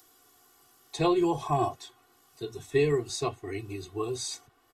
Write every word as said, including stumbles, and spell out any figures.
Tell your heart that the fear of suffering is worse